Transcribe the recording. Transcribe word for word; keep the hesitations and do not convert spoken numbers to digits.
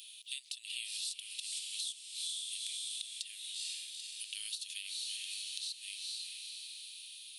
Linton Hughes started Castles in Bewildered Terror, and Doris Devane ran this name.